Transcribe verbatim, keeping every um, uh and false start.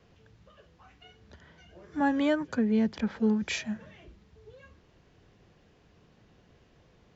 маменко ветров лучшее